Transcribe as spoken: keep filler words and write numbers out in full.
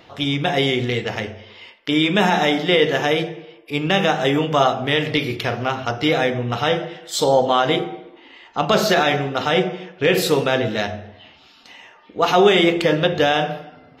qiime ayay leedahay qiimaha ay leedahay innaga ayuunba meel dhigi karna haddii aynu nahay Soomaali amba se aynu nahay reer Somaliland waxa weeye kelmadan